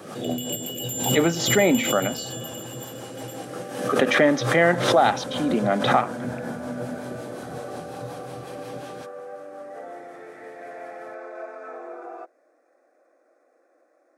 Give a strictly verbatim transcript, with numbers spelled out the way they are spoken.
It was a strange furnace, with a transparent flask heating on top.